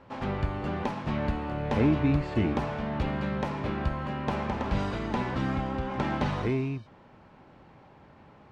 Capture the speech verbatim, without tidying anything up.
A B C. A